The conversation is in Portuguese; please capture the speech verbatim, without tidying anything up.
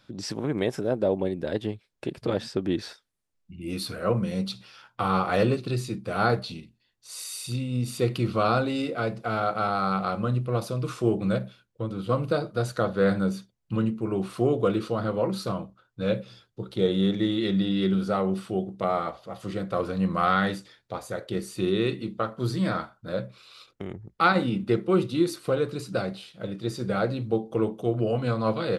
o desenvolvimento, né, da humanidade. O que que tu acha sobre isso? Isso, realmente. A, a eletricidade se, se equivale à à- à- à manipulação do fogo, né? Quando os homens da- das cavernas manipulou o fogo, ali foi uma revolução, né? Porque aí ele, ele, ele usava o fogo para afugentar os animais, para se aquecer e para cozinhar, né? Uhum. Aí, depois disso, foi a eletricidade. A eletricidade bo- colocou o homem à nova era.